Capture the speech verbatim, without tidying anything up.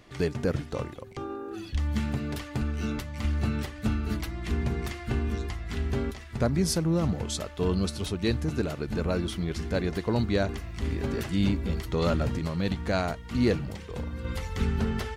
del territorio. También saludamos a todos nuestros oyentes de la Red de Radios Universitarias de Colombia y desde allí en toda Latinoamérica y el mundo.